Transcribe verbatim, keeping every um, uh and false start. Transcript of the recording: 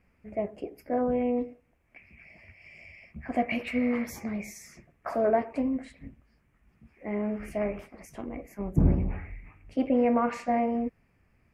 That keeps going. Other pictures, nice collecting. Oh, sorry, I just told my someone's coming in. Keeping your Moshling.